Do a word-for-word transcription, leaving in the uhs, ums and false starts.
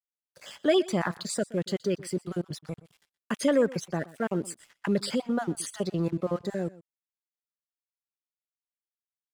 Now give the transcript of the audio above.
Later, after supper at her digs in Bloomsbury, I tell her a bit about France and my ten months studying in Bordeaux.